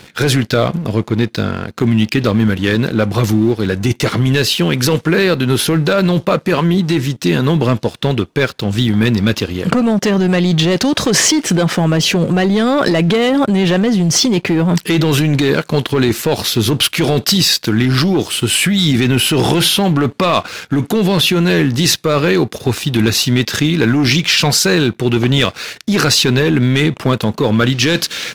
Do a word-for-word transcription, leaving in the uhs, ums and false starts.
Résultat, reconnaît un communiqué d'armée malienne, la bravoure et la détermination exemplaire de nos soldats n'ont pas permis d'éviter un nombre important de pertes en vie humaine et matérielle. Commentaire de Malijet, autre site d'information malien, la guerre n'est jamais une sinécure. Et dans une guerre contre les forces obscurantistes, les jours se suivent et ne se ressemblent pas. Le conventionnel disparaît au profit de l'asymétrie, la logique chancelle pour devenir irrationnelle, mais, pointe encore Malijet,